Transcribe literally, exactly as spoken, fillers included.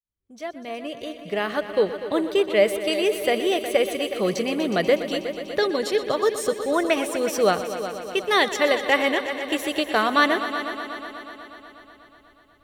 जब मैंने एक ग्राहक को उनकी ड्रेस के लिए सही एक्सेसरी खोजने में मदद की तो मुझे बहुत सुकून महसूस हुआ। कितना अच्छा लगता है ना किसी के काम आना।